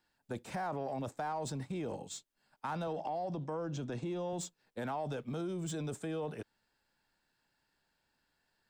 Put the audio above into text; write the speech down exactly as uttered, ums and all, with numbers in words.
the cattle on a thousand hills. I know all the birds of the hills and all that moves in the field.